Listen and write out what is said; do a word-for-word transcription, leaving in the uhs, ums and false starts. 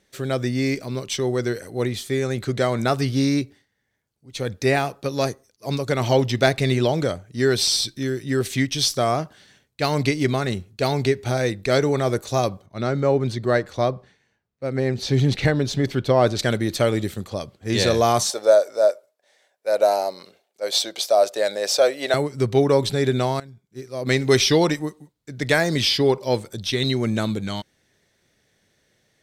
for another year. I'm not sure whether what he's feeling. He could go another year, which I doubt. But like, I'm not going to hold you back any longer. You're a you're you're a future star. Go and get your money. Go and get paid. Go to another club. I know Melbourne's a great club, but man, as soon as Cameron Smith retires, it's going to be a totally different club. He's yeah. the last of that that that um those superstars down there. So you know the Bulldogs need a nine. I mean, we're short. The game is short of a genuine number nine.